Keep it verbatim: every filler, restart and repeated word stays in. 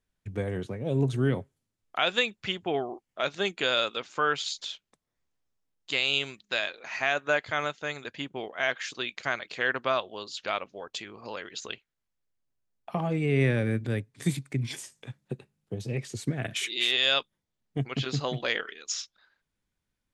better. It's like, oh, it looks real. I think people, I think uh, the first game that had that kind of thing that people actually kind of cared about was God of War two, hilariously. Oh yeah, like you can press X to smash. Yep, which is hilarious.